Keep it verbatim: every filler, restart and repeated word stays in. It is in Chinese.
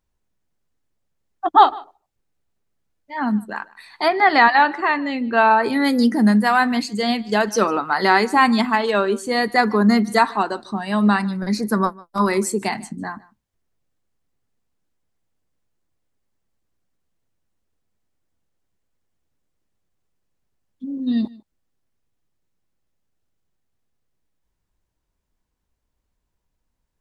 这样子啊，哎，那聊聊看那个，因为你可能在外面时间也比较久了嘛，聊一下你还有一些在国内比较好的朋友吗？你们是怎么维系感情的？嗯